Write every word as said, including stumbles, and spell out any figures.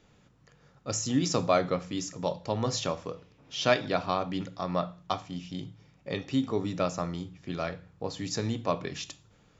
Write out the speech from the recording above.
A series of biographies about Thomas Shelford, Shaikh Yahya bin Ahmed Afifi and P Govindasamy Pillai was recently published.